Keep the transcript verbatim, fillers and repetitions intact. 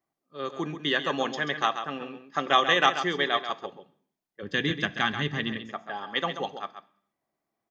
เอ่อคุณปิยกมลใช่ไหมครับทางทางเราได้รับชื่อไว้แล้วครับผมเดี๋ยวจะรีบจัดการให้ภายในหนึ่งสัปดาห์ไม่ต้องห่วงครับ